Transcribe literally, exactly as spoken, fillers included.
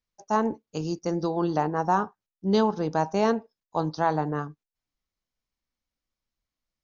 bertan egiten dugun lana da, neurri batean, kontralana.